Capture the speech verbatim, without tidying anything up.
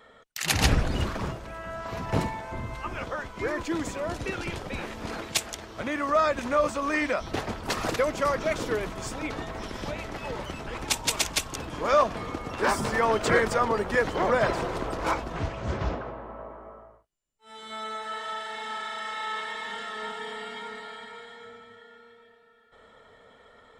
I'm gonna hurt you. Where to, sir? Million feet. I need a ride to Nosalita. Don't charge extra if you sleep. Wait for it. Well, this is the only chance I'm gonna get for rest.